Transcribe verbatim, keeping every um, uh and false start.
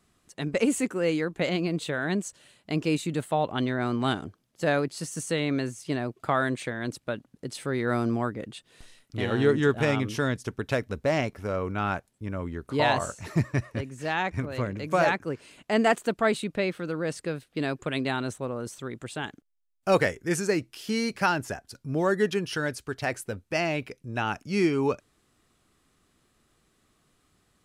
And basically, you're paying insurance in case you default on your own loan. So it's just the same as, you know, car insurance, but it's for your own mortgage. Yeah, and, you're you're paying um, insurance to protect the bank, though, not, you know, your car. Yes, exactly, exactly. But, and that's the price you pay for the risk of, you know, putting down as little as three percent. Okay, this is a key concept. Mortgage insurance protects the bank, not you.